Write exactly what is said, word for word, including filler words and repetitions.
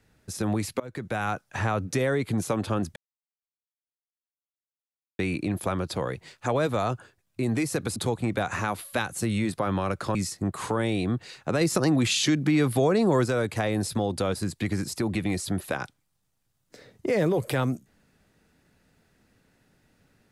And we spoke about how dairy can sometimes be inflammatory. However, in this episode, talking about how fats are used by mitochondria in cream, are they something we should be avoiding, or is that okay in small doses because it's still giving us some fat? Yeah, look, um,